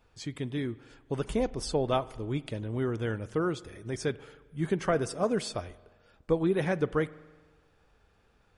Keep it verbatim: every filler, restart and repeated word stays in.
So you can do, well, the camp was sold out for the weekend, and we were there on a Thursday. And they said, you can try this other site. But we'd have had to break